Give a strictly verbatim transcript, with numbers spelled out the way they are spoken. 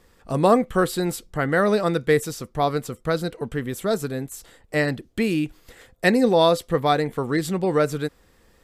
among persons primarily on the basis of province of present or previous residence, and B, any laws providing for reasonable residence